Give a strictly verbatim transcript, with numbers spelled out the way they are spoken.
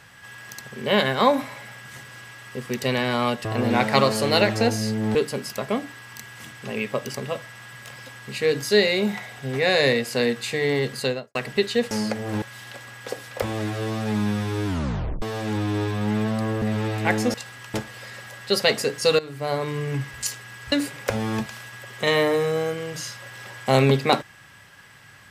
Now, if we turn out, and then our cutoffs on that axis, do it since it's back on. Maybe pop this on top. You should see, here you go, so tune, so that's like a pitch shift. Axis. Just makes it sort of, um, and um, you can map